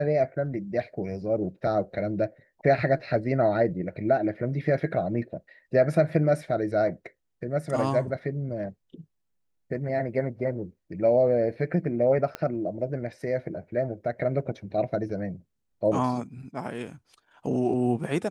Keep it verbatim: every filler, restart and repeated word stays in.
هي افلام للضحك والهزار وبتاع والكلام ده، فيها حاجات حزينه وعادي، لكن لا، الافلام دي فيها فكره عميقه. زي مثلا فيلم اسف على الازعاج. فيلم اسف على الازعاج اه. ده فيلم فيلم يعني جامد جامد، اللي هو فكره اللي هو يدخل الامراض النفسيه في الافلام وبتاع الكلام ده، كنتش متعرف عليه زمان خالص. اه ده حقيقة. و- وبعيدا